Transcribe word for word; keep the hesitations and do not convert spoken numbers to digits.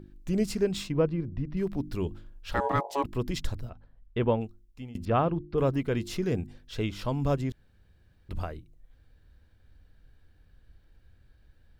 তিনি ছিলেন শিবাজীর দ্বিতীয় পুত্র, সাম্রাজ্যের প্রতিষ্ঠাতা এবং তিনি যার উত্তরাধিকারী ছিলেন সেই সম্ভাজির ভাই।